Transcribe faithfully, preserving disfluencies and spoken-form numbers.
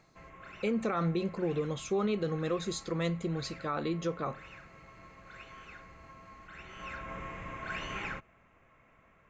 Entrambi includono suoni da numerosi strumenti musicali giocati.